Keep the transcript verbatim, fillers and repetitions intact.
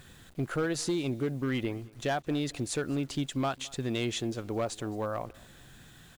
In courtesy and good breeding, Japanese can certainly teach much to the nations of the Western world.